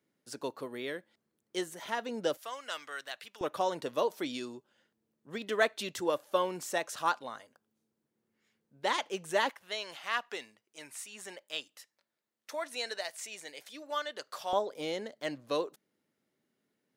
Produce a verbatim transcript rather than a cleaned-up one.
musical career is having the phone number that people are calling to vote for you redirect you to a phone sex hotline. That exact thing happened in season eight. Towards the end of that season, if you wanted to call in and vote